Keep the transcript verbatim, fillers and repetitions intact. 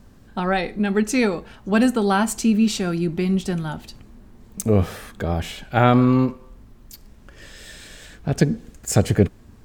All right, number two. What is the last T V show you binged and loved? Oh, gosh. Um, that's a such a good